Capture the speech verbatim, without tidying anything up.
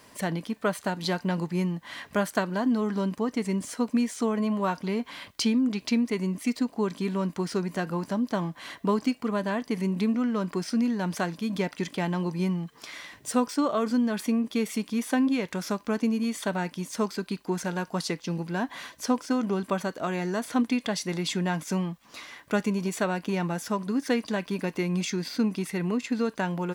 जानेकी प्रस्ताव जाग्न गुबिन प्रस्तावला नोर लोनपो तेजिन सोगमी सोर्निम वाकले टीम डिक्टिम तेजिन सिथु कोरकी लोनपो सोबिता गौतम तंग भौतिक पूर्वाधार तेजिन डिमरुल लोनपो सुनील लम्साल की ग्याप जुर्क्या नंगुबिन छोक्सो अर्जुन नरसिंह केसी की संघीय टोसक प्रतिनिधि सभा की छोक्सो की कोसाला क्वचेक चुंगुबला छोक्सो डोल प्रसाद अर्यालला सम्टी टासिदेले सुनाङसुङ प्रतिनिधि सभा की आम्बा सक्दु चैतला की गते निशु सुमकी छेरमु छुजो ताङबोलो